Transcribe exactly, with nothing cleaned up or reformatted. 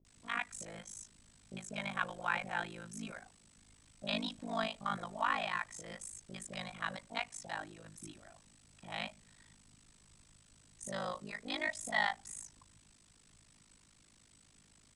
axis is going to have a y value of zero. Any point on the y-axis is going to have an x value of zero. Okay? So your intercepts